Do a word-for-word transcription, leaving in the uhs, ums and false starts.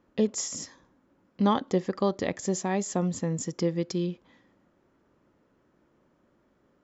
It's not difficult to exercise some sensitivity